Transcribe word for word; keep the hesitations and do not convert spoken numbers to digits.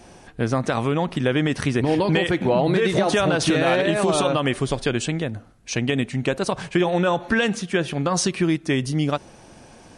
intervenants qui l'avaient maîtrisé. Bon, donc mais on fait quoi? On met des, des frontières nationales. Il faut sortir. Non, mais il faut sortir de Schengen. Schengen est une catastrophe. Je veux dire, on est en pleine situation d'insécurité et d'immigration.